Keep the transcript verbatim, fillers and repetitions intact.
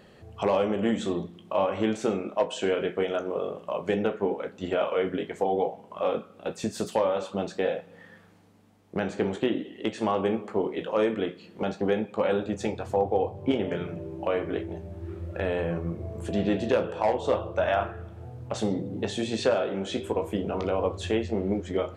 holder øje med lyset og hele tiden opsøger det på en eller anden måde og venter på, at de her øjeblikke foregår. Og, og tit så tror jeg også, man skal man skal måske ikke så meget vente på et øjeblik, man skal vente på alle de ting, der foregår indimellem øjeblikkene. Øhm, fordi det er de der pauser, der er, og som jeg synes især i musikfotografi, når man laver reportage med musikere,